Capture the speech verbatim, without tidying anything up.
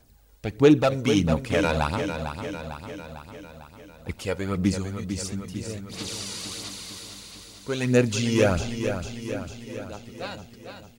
per quel bambino che era là, che era là, che era là, che era là, che era là e che aveva bisogno di sentire quell'energia.